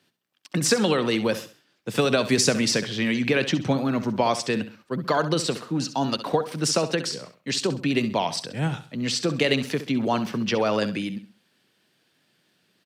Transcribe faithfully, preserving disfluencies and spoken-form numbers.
And similarly with the Philadelphia seventy-sixers, you know, you get a two-point win over Boston, regardless of who's on the court for the Celtics, yeah. you're still beating Boston. Yeah. And you're still getting fifty-one from Joel Embiid.